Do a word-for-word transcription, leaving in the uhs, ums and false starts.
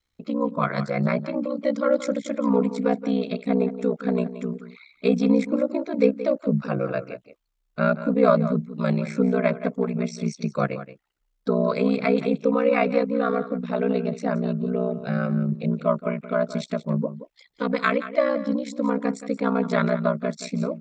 লাইটিংও করা যায়। লাইটিং বলতে ধরো ছোট, ছোট মরিচবাতি এখানে একটু ওখানে একটু, এই জিনিসগুলো কিন্তু দেখতেও খুব ভালো লাগে। আ খুবই অদ্ভুত মানে সুন্দর একটা পরিবেশ সৃষ্টি করে। তো এই এই এই তোমার এই আইডিয়াগুলো আমার খুব ভালো লেগেছে। আমি এগুলো আম ইনকর্পোরেট করার চেষ্টা করব। তবে আরেকটা জিনিস তোমার কাছ থেকে আমার জানার দরকার ছিল।